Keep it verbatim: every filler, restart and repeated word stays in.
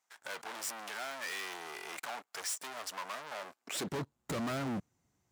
euh, pour les immigrants est, est contesté en ce moment. On ne sait pas comment ou